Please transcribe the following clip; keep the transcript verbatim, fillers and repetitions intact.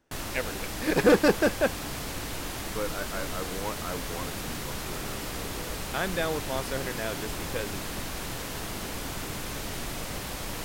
everything. But I, I, I want I want to see Monster Hunter. I'm down with Monster Hunter now just because